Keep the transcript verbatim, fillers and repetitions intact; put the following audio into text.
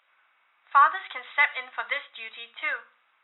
Fathers can step in for this duty too.